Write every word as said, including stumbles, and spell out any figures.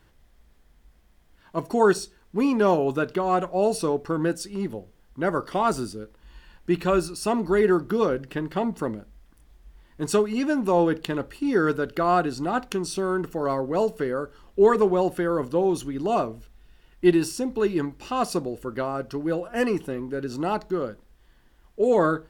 Of course, we know that God also permits evil, never causes it, because some greater good can come from it. And so even though it can appear that God is not concerned for our welfare or the welfare of those we love, it is simply impossible for God to will anything that is not good, or